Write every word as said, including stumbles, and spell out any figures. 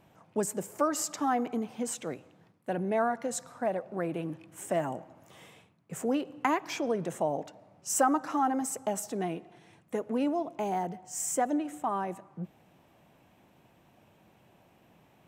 was the first time in history that America's credit rating fell. If we actually default, some economists estimate that we will add seventy-five